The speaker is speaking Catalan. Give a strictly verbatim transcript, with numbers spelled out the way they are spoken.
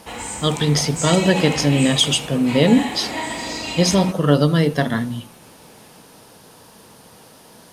El principal d'aquests enllaços pendents és el corredor mediterrani.